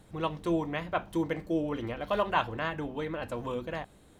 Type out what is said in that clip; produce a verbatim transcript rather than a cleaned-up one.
มึงลองจูนไหมแบบจูนเป็นกูอะไรเงี้ยแล้วก็ลองด่าหัวหน้าดูเว้ยมันอาจจะเวิร์กก็ได้